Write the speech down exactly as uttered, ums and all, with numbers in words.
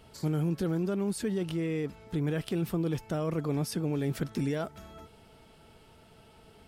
Bueno, es un tremendo anuncio, ya que primera vez que en el fondo el Estado reconoce como la infertilidad